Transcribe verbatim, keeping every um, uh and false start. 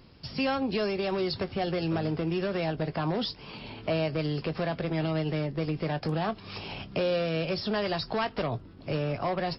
Yo diría muy especial del Malentendido de Albert Camus, eh, del que fuera Premio Nobel de, de Literatura. Eh, es una de las cuatro eh, obras